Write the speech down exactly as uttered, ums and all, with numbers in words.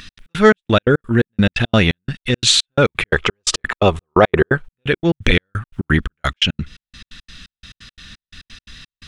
The first letter, written in Italian, is so characteristic of the writer that it will bear reproduction.